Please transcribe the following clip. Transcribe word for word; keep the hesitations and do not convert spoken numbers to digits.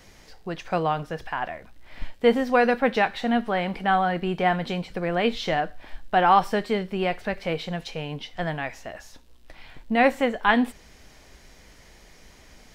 which prolongs this pattern. This is where the projection of blame can not only be damaging to the relationship, but also to the expectation of change in the narcissist. Narcissists